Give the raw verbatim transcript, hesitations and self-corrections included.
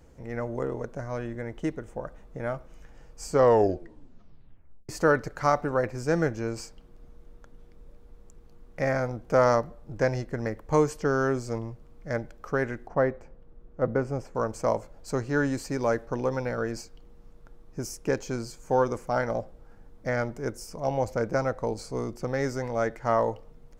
You know, what, what the hell are you going to keep it for? You know? So he started to copyright his images, and uh, then he could make posters and, and created quite a business for himself. So here you see like preliminaries, his sketches for the final, and it's almost identical. So it's amazing like how